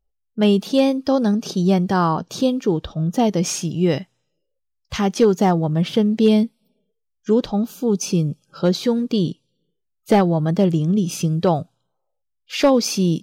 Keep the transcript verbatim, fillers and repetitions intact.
每天都能体验到天主同在的喜悦。他就在我们身边，如同父亲和兄弟，在我们的灵里行动。受洗